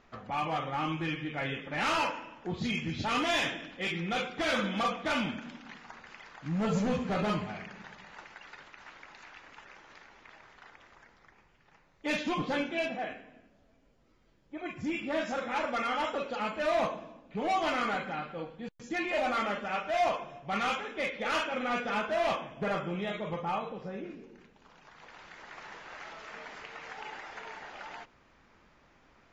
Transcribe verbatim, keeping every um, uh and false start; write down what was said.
बाबा रामदेव जी का ये प्रयास उसी दिशा में एक नक्कर मक्कम मजबूत कदम है। ये शुभ संकेत है कि भाई ठीक है, सरकार बनाना तो चाहते हो, क्यों बनाना चाहते हो, किसके लिए बनाना चाहते हो, बना करके क्या करना चाहते हो, जरा दुनिया को बताओ तो सही।